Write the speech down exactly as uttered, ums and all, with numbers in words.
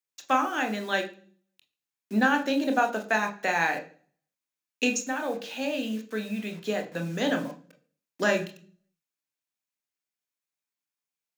fine and like not thinking about the fact that it's not okay for you to get the minimum. Like